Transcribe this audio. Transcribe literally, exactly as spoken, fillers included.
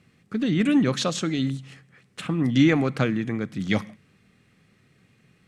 근데 이런 역사 속에 참 이해 못할 이런 것들이 역